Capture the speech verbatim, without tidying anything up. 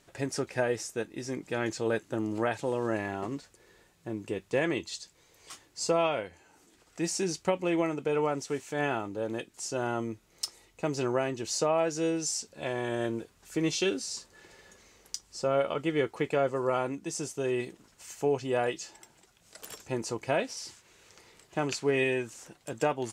pencil case that isn't going to let them rattle around and get damaged. So this is probably one of the better ones we found, and it um, comes in a range of sizes and finishes. So I'll give you a quick overrun. This is the forty-eight pencil case. Comes with a double